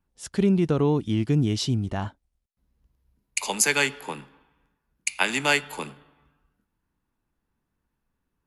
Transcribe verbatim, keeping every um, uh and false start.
스크린 리더로 읽은 예시입니다. 검색 아이콘, 알림 아이콘,